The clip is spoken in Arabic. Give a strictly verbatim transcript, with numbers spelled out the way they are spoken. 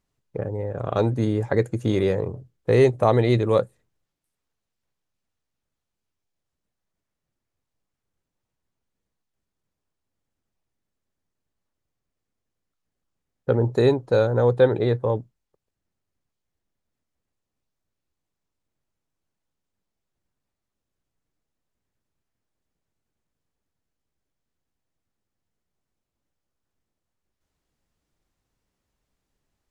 يعني عندي حاجات كتير يعني. انت ايه انت عامل ايه دلوقتي؟ طب انت إيه؟ انت ناوي تعمل ايه طب؟